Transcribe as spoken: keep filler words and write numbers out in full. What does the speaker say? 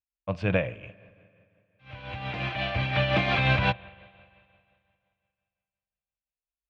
today.